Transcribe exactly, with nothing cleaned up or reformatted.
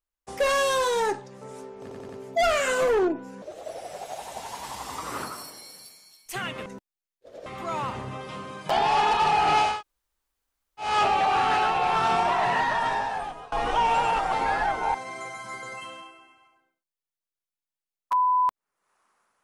God! Wow! Time to brawl!